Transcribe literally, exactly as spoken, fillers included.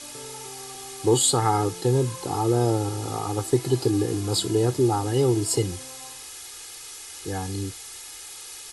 بص، هعتمد على على فكرة المسؤوليات اللي عليا والسن. يعني